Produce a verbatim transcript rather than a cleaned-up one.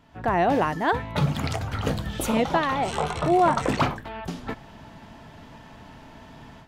까요, 라나? 제발. 우와.